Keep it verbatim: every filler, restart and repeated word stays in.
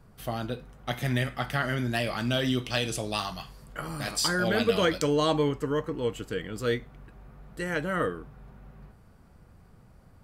Find it. I can never. I can't remember the name. I know you played as a llama. Oh, That's I remember I like the llama with the rocket launcher thing. It was like, yeah, no.